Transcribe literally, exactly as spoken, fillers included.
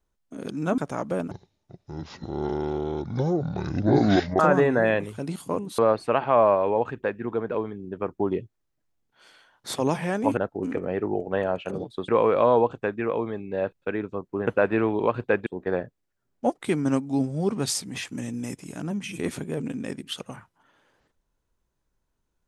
النبكة تعبانة. ف- لا ما يقدرش ما طبعا علينا يعني. خليه خالص. بصراحة هو واخد تقديره جامد قوي من ليفربول يعني. صلاح هو يعني. هناك والجماهير واغنية عشان مخصوص له قوي، اه واخد تقديره قوي من فريق ليفربول يعني. تقديره واخد تقديره وكده يعني. ممكن من الجمهور بس مش من النادي، انا مش شايفها جايه من النادي بصراحة.